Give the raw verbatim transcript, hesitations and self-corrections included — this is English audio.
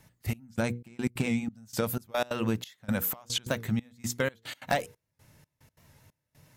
things like Gaelic games and stuff as well, which kind of fosters that community spirit. Uh,